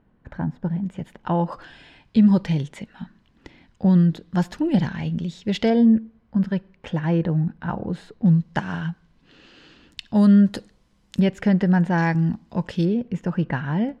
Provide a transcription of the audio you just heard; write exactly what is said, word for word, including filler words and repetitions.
Transparenz jetzt auch im Hotelzimmer. Und was tun wir da eigentlich? Wir stellen unsere Kleidung aus und dar. Und jetzt könnte man sagen, okay, ist doch egal,